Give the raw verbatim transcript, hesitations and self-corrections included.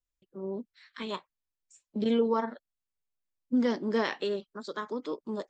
Itu, kayak di luar enggak enggak, eh, maksud aku tuh enggak